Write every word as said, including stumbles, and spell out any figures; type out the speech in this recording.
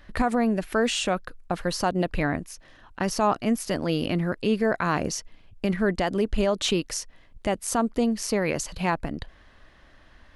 Recovering the first shock of her sudden appearance, I saw instantly in her eager eyes, in her deadly pale cheeks, that something serious had happened.